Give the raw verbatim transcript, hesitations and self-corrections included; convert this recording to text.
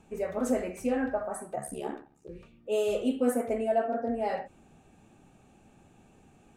que sea por selección o capacitación. Sí. Eh, y pues he tenido la oportunidad